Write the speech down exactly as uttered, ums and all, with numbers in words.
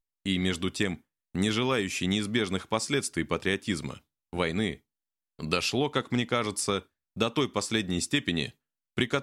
И между тем, не желающий неизбежных последствий патриотизма, войны, дошло, как мне кажется, до той последней степени, при которой